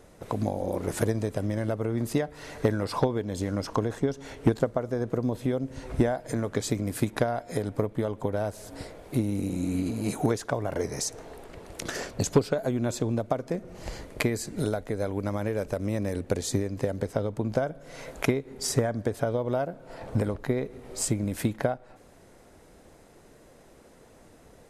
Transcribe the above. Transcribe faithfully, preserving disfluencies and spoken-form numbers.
como referente también en la provincia, en los jóvenes y en los colegios, y otra parte de promoción ya en lo que significa el propio Alcoraz y Huesca o las redes. Después hay una segunda parte, que es la que de alguna manera también el presidente ha empezado a apuntar, que se ha empezado a hablar de lo que significa